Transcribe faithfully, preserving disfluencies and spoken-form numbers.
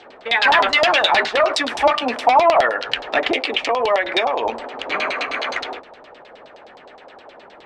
Yeah. God damn it, I go too fucking far. I can't control where I go.